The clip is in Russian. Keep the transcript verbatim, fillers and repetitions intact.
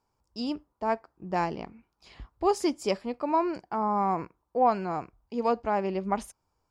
и так далее. После техникума он, его отправили в морские